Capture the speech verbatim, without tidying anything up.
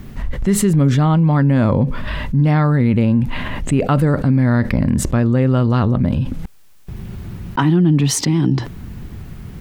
This is Mojan Marnow narrating The Other Americans by Leila Lalami. I don't understand.